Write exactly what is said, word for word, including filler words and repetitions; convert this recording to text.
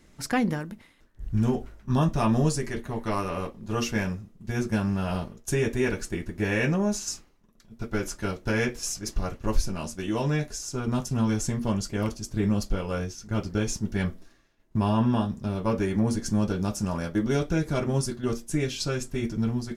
skaņdarbi. Nu, man tā mūzika ir kaut kā droši vien diezgan uh, cieti ierakstīta gēnos, tāpēc, ka tētis vispār profesionāls vijolnieks uh, Nacionālajā simfoniskajā orķestrī nospēlējis gadu desmitiem. Mamma uh, vadīja mūzikas nodaļu Nacionālajā bibliotēkā, ar mūziku ļoti cieši saistīta un ar mūziku